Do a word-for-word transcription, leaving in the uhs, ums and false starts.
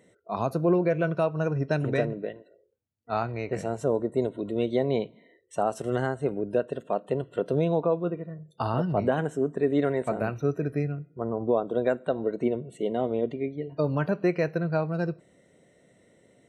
අහස පොළොව ගැටලන්න කල්පනා කරලා හිතන්න බෑනේ. ආන් ඒක සංස ඕකේ තියෙන පුදුමේ කියන්නේ ශාස්ත්‍රඥාන්සේ බුද්ධත්වයට පත් වෙන ප්‍රථමයෙන් ඕක අවබෝධ කරගන්න. ආ ප්‍රධාන සූත්‍රය තියෙනවනේ. ප්‍රධාන සූත්‍රය තියෙනවනේ. මම උඹව අඳුනගත්තා උඹට තියෙන සේනාව මේව ටික කියලා. ඔව් මටත් ඒක ඇත්තටම කල්පනා කරලා